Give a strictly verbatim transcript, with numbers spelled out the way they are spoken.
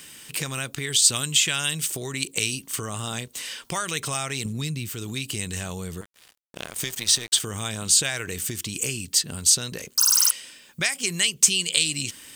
Coming up here, sunshine, forty-eight for a high. Partly cloudy and windy for the weekend, however. Uh, fifty-six for a high on Saturday, fifty-eight on Sunday. Back in nineteen eighty,